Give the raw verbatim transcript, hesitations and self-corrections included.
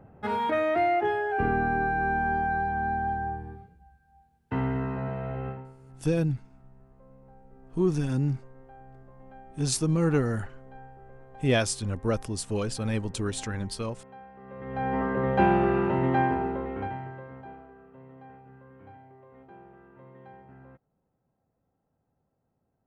Then, who then is the murderer? He asked in a breathless voice, unable to restrain himself.